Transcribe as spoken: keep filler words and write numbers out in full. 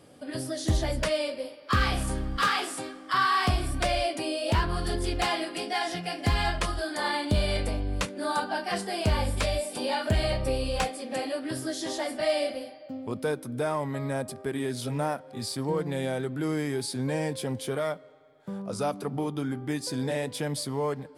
Люблю, слышишь, айс, бэйби. Айс, айс, айс, бэйби. Я буду тебя любить, даже когда я буду на небе. Ну а пока что я здесь, и я в рэпе. Я тебя люблю, слышишь, айс, бэйби. Вот это да, у меня теперь есть жена. И сегодня я люблю ее сильнее, чем вчера. А завтра буду любить сильнее, чем сегодня.